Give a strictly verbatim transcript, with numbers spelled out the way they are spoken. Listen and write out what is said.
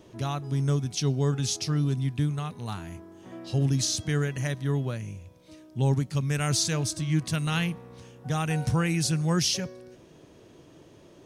God, we know that your word is true and you do not lie. Holy Spirit, have your way. Lord, we commit ourselves to you tonight, God, in praise and worship.